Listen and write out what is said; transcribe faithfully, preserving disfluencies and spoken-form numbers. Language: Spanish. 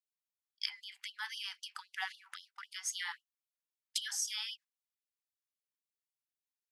en el tema de, de comprar Yumi, porque, o sea, yo sé